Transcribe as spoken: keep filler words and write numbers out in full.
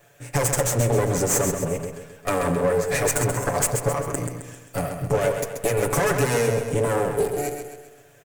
has touched legal levels at some point, um, or has come across the property. Uh, but in the card game, you know,